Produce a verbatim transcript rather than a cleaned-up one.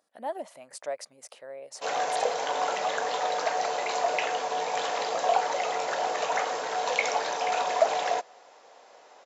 Another thing strikes me as curious.